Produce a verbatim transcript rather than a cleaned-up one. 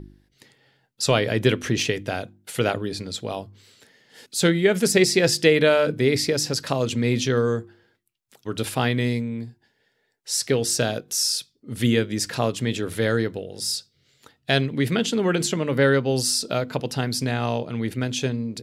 So I, I did appreciate that for that reason as well. So you have this A C S data. The A C S has college major. We're defining skill sets via these college major variables. And we've mentioned the word instrumental variables a couple times now, and we've mentioned